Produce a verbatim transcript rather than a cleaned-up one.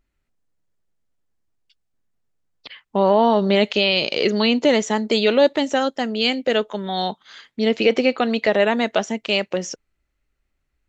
Oh, mira que es muy interesante. Yo lo he pensado también, pero como, mira, fíjate que con mi carrera me pasa que pues